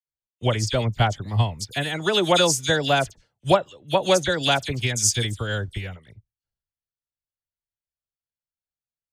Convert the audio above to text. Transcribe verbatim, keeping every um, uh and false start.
what he's done with Patrick Mahomes. And and really, what else is there left? What what was there left in Kansas City for Eric Bieniemy?